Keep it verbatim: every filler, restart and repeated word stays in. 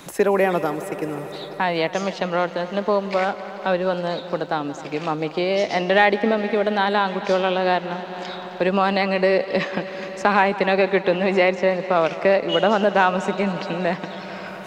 സിറ കൂടെയാണോ താമസിക്കുന്നത്? ആ ഏട്ടൻ മിഷൻ പ്രവർത്തനത്തിന് പോകുമ്പോൾ അവർ വന്ന് കൂടെ താമസിക്കും. മമ്മിക്ക് എൻ്റെ ഡാഡിക്കും മമ്മിക്ക് ഇവിടെ നാല് ആൺകുട്ടികളുള്ള കാരണം ഒരു മോനെ അങ്ങോട്ട് സഹായത്തിനൊക്കെ കിട്ടുമെന്ന് വിചാരിച്ചാൽ ഇപ്പോൾ അവർക്ക് ഇവിടെ വന്ന് താമസിക്കുന്നുണ്ട്.